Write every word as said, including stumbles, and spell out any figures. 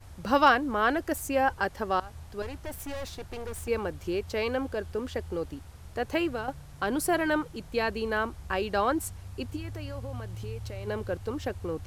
भवान् मानकस्य अथवा त्वरितस्य शिपिङ्गस्य मध्ये चयनं कर्तुं शक्नोति, तथैव अनुसरणम् इत्यादीनां ऐड ऑन्स् इत्येतयोः मध्ये चयनं कर्तुं शक्नोति।